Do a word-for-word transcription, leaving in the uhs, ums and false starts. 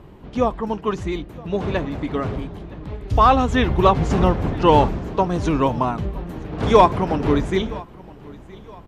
কিয় আক্ৰমণ কৰিছিল মহিলা শিল্পীগৰাকীক? পালহাজিৰ গোলাপ হুছেইনৰ পুত্ৰ তমেজুৰ ৰহমান কিয় আক্ৰমণ কৰিছিল?